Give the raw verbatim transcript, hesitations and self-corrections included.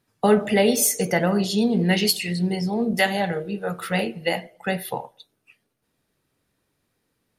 Hall Place est à l'origine une majestueuse maison derrière le River Cray vers Crayford.